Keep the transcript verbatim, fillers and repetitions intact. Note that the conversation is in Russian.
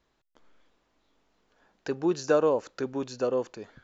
ты будь здоров ты будь здоров ты